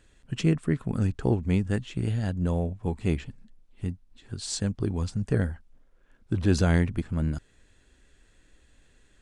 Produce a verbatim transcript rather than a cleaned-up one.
But she had frequently told me that she had no vocation. It just simply wasn't there. The desire to become a nun.